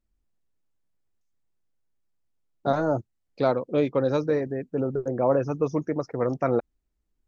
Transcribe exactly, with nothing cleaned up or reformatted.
Ah, claro, no, y con esas de, de, de los Vengadores, esas dos últimas que fueron tan largas.